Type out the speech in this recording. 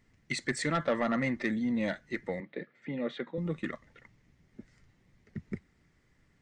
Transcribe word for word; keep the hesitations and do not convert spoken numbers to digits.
Ispezionata vanamente linea e ponte fino al secondo chilometro.